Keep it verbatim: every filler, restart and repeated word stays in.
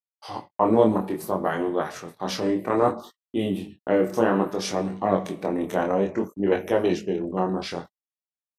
a normatív szabályozáshoz hasonlítanak, így folyamatosan alakítani kell rajtuk, mivel kevésbé rugalmasak.